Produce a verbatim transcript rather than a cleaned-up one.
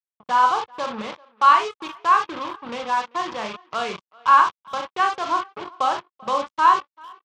दावत सब में पाई सिक्काक रूप में राखल जाइत अछि आ बच्चा सभक ऊपर बौछार